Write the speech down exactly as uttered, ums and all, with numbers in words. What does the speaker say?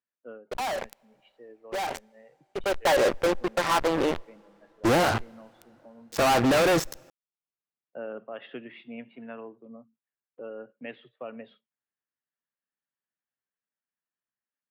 the işte rollerini yeah. So I've noticed başta düşüneyim kimler olduğunu. Mesut var, Mesut